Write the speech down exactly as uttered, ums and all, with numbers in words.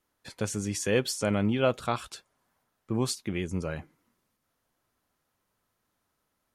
dass er sich selbst seiner Niedertracht bewusst gewesen sei.